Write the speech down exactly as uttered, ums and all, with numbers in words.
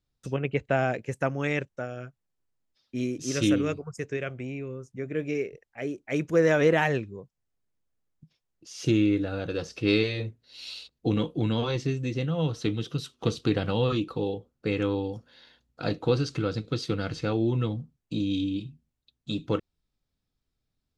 supone que está, que está muerta y, y los saluda Sí, como si estuvieran vivos. Yo creo que ahí, ahí puede haber algo. sí, la verdad es que uno, uno a veces dice, no, estoy muy cons- conspiranoico, pero hay cosas que lo hacen cuestionarse a uno y, y por